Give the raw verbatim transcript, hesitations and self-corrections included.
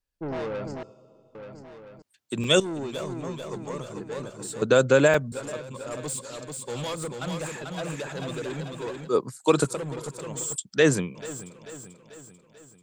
دماغه دماغه دماغه جبارة، خلي بالك. بس هو ده ده لاعب خط- بص بص هو معظم انجح انجح المدربين في كرة القدم من خط النص، لازم